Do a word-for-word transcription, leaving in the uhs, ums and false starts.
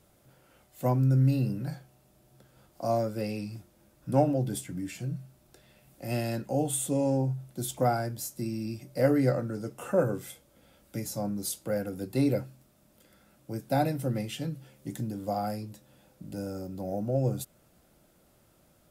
from the mean of a normal distribution, and also describes the area under the curve based on the spread of the data. With that information, you can divide the normal as